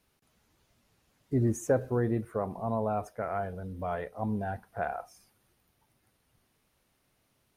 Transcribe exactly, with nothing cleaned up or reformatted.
It is separated from Unalaska Island by Umnak Pass.